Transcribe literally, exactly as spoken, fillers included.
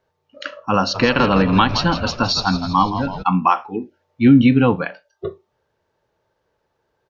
A l'esquerra de la imatge està Sant Maure amb bàcul i un llibre obert.